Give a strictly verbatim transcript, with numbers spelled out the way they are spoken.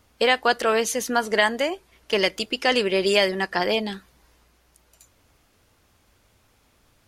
Era cuatro veces más grande que la típica librería de una cadena.